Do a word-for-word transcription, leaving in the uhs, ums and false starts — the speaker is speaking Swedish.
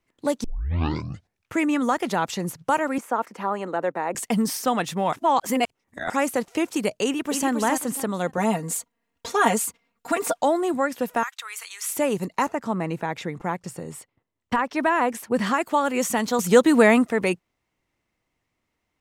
Like premium luggage options, buttery soft Italian leather bags, and so much more. All in a priced at fifty to eighty percent less than similar brands. Plus, Quince only works with factories that use safe and ethical manufacturing practices. Pack your bags with high-quality essentials you'll be wearing for vacation.